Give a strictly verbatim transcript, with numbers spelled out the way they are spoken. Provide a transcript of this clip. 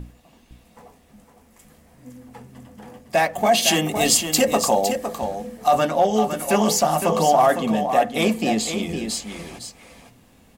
That question, that question is, typical is typical of an old of an philosophical, old philosophical argument, argument that atheists, that atheists use. use.